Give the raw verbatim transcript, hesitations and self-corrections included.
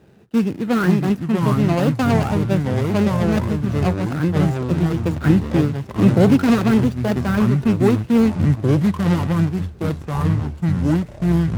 gegenüber einem ganz kompletten Neubau, also das ist schon natürlich auch was anderes, wie sich das anfühlt. Im Groben kann man aber ein Richtwert sagen, so zum Wohlfühlen. Im Groben kann man aber ein Richtwert sagen, so zum Wohlfühlen.